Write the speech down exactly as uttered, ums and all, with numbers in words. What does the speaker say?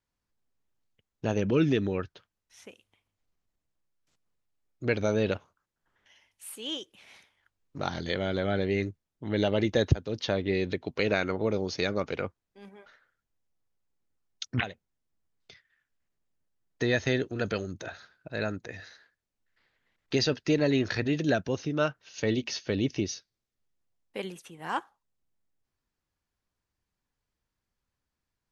La de Voldemort. Sí. Verdadero. Sí. Vale, vale, vale, bien. Hombre, la varita esta tocha que recupera, no me acuerdo cómo se llama, pero. Ujú. Vale. Te voy a hacer una pregunta. Adelante. ¿Qué se obtiene al ingerir la pócima Felix Felicis? Felicidad.